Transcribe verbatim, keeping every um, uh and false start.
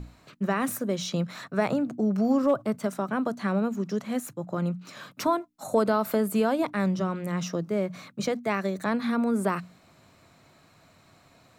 وصل بشیم و این عبور رو اتفاقا با تمام وجود حس بکنیم. چون خداحافظی‌های انجام نشده میشه دقیقاً همون زخم